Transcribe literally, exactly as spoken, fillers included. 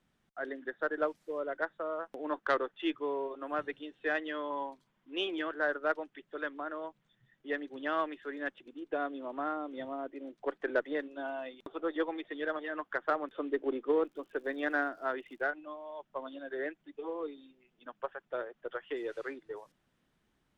Al ingresar el auto a la casa, unos cabros chicos, no más de quince años, niños, la verdad, con pistola en mano, y a mi cuñado, a mi sobrina chiquitita, a mi mamá, mi mamá tiene un corte en la pierna, y nosotros, yo con mi señora mañana nos casamos, son de Curicó, entonces venían a, a visitarnos para mañana el evento y todo, y, y nos pasa esta, esta tragedia terrible, bueno.